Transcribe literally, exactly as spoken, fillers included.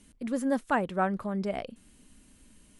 It was in the fight around Condé.